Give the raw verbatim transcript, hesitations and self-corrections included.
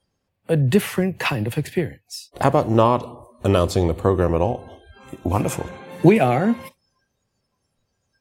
a different kind of experience. How about not announcing the program at all? Wonderful. We are